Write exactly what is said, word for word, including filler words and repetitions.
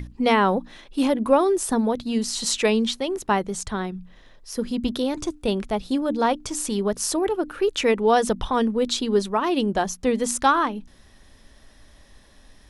Now, he had grown somewhat used to strange things by this time, so he began to think that he would like to see what sort of a creature it was upon which he was riding thus through the sky.